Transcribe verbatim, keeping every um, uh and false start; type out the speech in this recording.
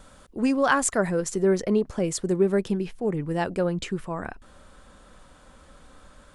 We will ask our host if there is any place where the river can be forded without going too far up.